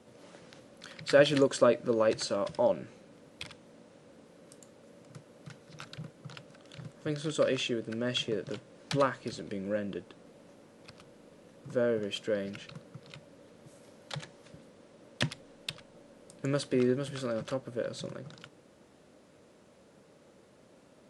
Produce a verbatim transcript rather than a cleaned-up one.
So it actually looks like the lights are on. I think some sort of issue with the mesh here that the black isn't being rendered. Very, very strange. There must be there must be something on top of it or something.